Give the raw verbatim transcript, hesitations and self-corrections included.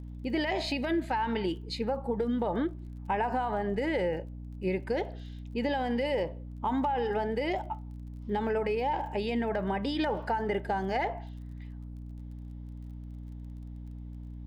இதில் சிவன் ஃபேமிலி, சிவ குடும்பம் அழகாக வந்து இருக்குது. இதில் வந்து அம்பாள் வந்து நம்மளுடைய ஐயனோட மடியில் உட்கார்ந்துருக்காங்க.